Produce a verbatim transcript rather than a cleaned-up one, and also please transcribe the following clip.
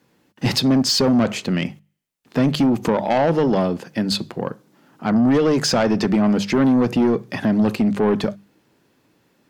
It's meant so much to me. Thank you for all the love and support. I'm really excited to be on this journey with you, and I'm looking forward to